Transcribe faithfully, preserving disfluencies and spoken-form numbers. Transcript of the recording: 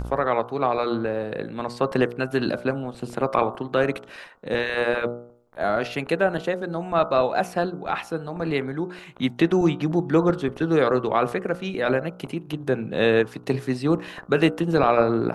بتتفرج على طول على ال- المنصات اللي بتنزل الافلام والمسلسلات على طول دايركت. آه، عشان كده انا شايف ان هم بقوا اسهل واحسن ان هم اللي يعملوه، يبتدوا يجيبوا بلوجرز ويبتدوا يعرضوا. على فكره في اعلانات كتير جدا آه، في التلفزيون بدات تنزل على